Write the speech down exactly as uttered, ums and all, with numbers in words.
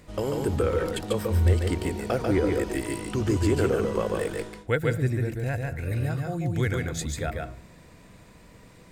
On the verge of making it a reality to the general public. Jueves de libertad, relajo y buena música.